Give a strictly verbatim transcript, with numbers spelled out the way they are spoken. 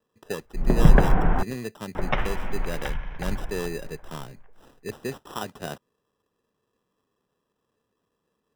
report to do our work, bringing the country closer together, one story at a time. If this podcast